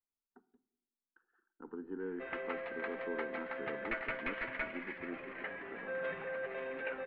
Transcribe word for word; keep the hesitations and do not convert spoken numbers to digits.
Определяющий фактор затора в нашей работе – наши судьбы политической работы.